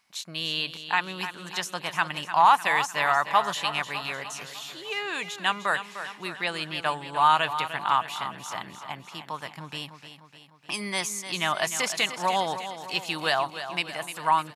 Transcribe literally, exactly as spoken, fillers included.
need, I mean, we just look at how many authors there are publishing every year. It's a huge number. We really need a lot of different options and, and people that can be in this, you know, assistant role, if you will. Maybe that's the wrong